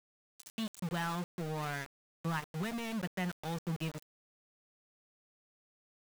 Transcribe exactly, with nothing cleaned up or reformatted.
speaks well for Black women, but then also gives